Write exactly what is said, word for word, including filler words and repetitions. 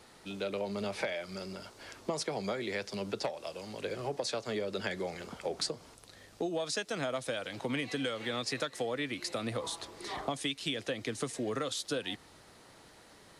Eller om en affär, men man ska ha möjligheten att betala dem, och det hoppas jag att han gör den här gången också. Oavsett den här affären kommer inte Löfgren att sitta kvar i riksdagen i höst. Han fick helt enkelt för få röster.